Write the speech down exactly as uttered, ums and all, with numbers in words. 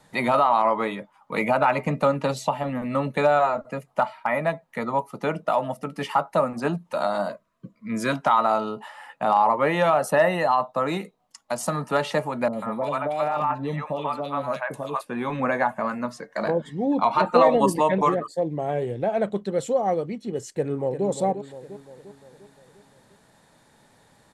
اجهاد على العربيه، واجهاد عليك انت وانت لسه صاحي من النوم كده، تفتح عينك يا دوبك فطرت او ما فطرتش حتى ونزلت، آه نزلت على ال- العربيه سايق على الطريق، اساسا ما بتبقاش شايف قدامك، ما بالك بقى بعد اليوم خالص بقى لما تعبت خالص في اليوم وراجع كمان نفس الكلام. مظبوط، او ده حتى لو فعلا اللي مواصلات كان برضه. بيحصل معايا. لا انا كنت بسوق عربيتي بس كان الموضوع صعب.